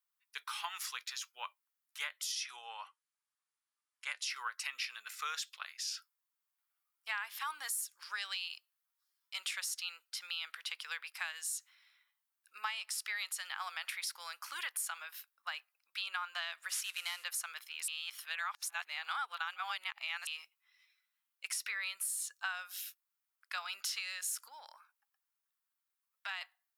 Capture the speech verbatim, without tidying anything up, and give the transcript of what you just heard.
the conflict is what gets your gets your attention in the first place. Yeah, I found this really interesting to me in particular because my experience in elementary school included some of, like, being on the receiving end of some of these experience of going to school. But